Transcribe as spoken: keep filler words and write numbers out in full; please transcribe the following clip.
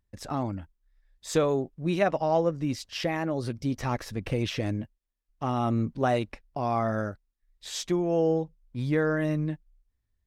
its own. So we have all of these channels of detoxification, um, like our stool, urine,